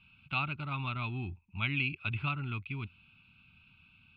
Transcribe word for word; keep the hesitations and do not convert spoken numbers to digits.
తారక రామారావు మళ్లీ అధికారంలోకి వచ్చారు.